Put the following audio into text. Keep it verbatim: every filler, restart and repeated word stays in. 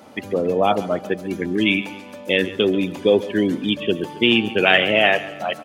because a lot of them I couldn't even read. And so we go through each of the scenes that I had. I